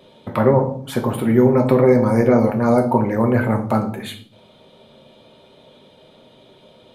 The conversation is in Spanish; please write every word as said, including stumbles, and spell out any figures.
Paró, se construyó una torre de madera adornada con leones rampantes.